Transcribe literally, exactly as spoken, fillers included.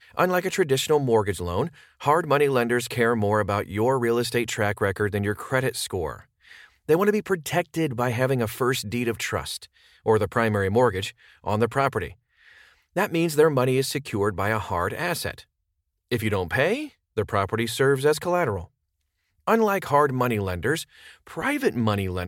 Unlike a traditional mortgage loan, hard money lenders care more about your real estate track record than your credit score. They want to be protected by having a first deed of trust, or the primary mortgage, on the property. That means their money is secured by a hard asset. If you don't pay, the property serves as collateral. Unlike hard money lenders, private money lenders